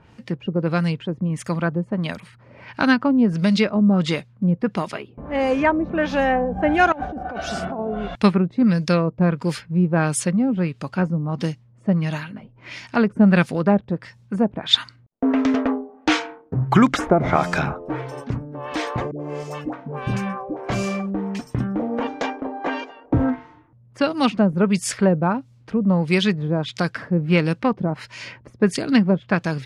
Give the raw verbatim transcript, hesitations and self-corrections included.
przygotowanej przez Miejską Radę Seniorów. A na koniec będzie o modzie nietypowej. Ja myślę, że seniorom wszystko przystoi. Powrócimy do targów Viva Seniorzy i pokazu mody senioralnej. Aleksandra Włodarczyk, zapraszam. Klub Starszaka. Co można zrobić z chleba? Trudno uwierzyć, że aż tak wiele potraw. W specjalnych warsztatach